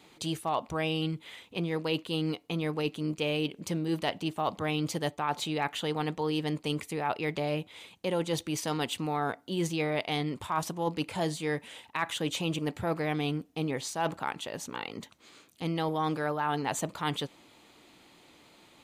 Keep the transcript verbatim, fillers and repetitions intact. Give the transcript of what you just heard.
default brain in your waking in your waking day, to move that default brain to the thoughts you actually want to believe and think throughout your day, it'll just be so much more easier and possible because you're actually changing the programming in your subconscious mind and no longer allowing that subconscious